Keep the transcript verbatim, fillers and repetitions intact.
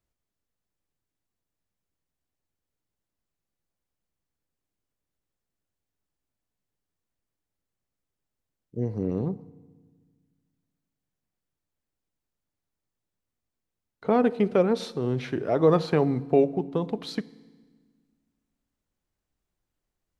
Uhum. Cara, que interessante. Agora, assim, é um pouco tanto psi...